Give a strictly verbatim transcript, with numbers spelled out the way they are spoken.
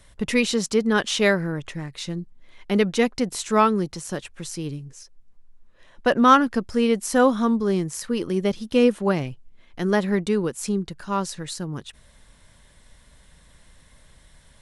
Patricius did not share her attraction and objected strongly to such proceedings. But Monica pleaded so humbly and sweetly that he gave way and let her do what seemed to cause her so much.